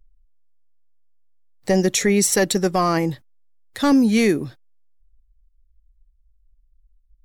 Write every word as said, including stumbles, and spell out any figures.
Then the trees said to the vine, "Come you."